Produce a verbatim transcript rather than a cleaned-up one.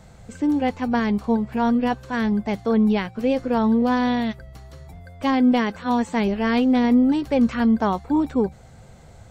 ซึ่งรัฐบาลคงพร้อมรับฟังแต่ตนอยากเรียกร้องว่าการด่าทอใส่ร้ายนั้นไม่เป็นธรรมต่อผู้ถูก